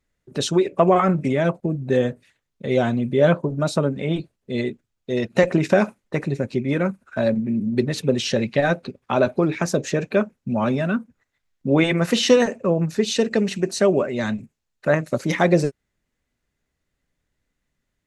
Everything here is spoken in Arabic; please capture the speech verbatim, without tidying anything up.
التسويق طبعا بياخد آه، يعني بياخد مثلا ايه آه، آه، تكلفة تكلفة كبيرة آه، بالنسبة للشركات على كل حسب شركة معينة. وما فيش شركة وما فيش شركة مش بتسوق يعني. فاهم؟ ففي حاجة زي